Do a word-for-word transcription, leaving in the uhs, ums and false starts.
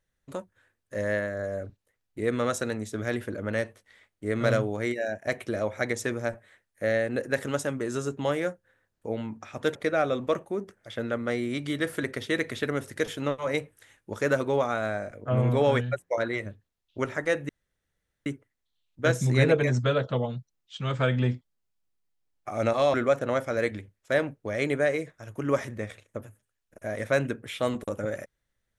آه، يا اما مثلا يسيبها لي في الامانات، يا اما اه. لو هي اكل او حاجه سيبها. آه، داخل مثلا بازازه ميه، اقوم حاطط كده على الباركود عشان لما يجي يلف للكاشير، الكاشير ما يفتكرش ان هو ايه، واخدها جوه ع- من اه. جوه اي. ويحاسبوا عليها والحاجات دي. كانت بس يعني مجهدة كان بالنسبة لك طبعا عشان واقف على رجليك. انا اه طول الوقت انا واقف على رجلي فاهم، وعيني بقى ايه على كل واحد داخل. طب آه، يا فندم الشنطه، طب